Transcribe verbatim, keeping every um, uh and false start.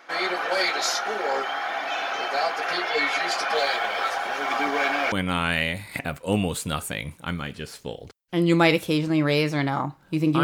way to score without the people he's used to playing with. What we can do right now. When I have almost nothing, I might just fold. And you might occasionally raise or no? You think you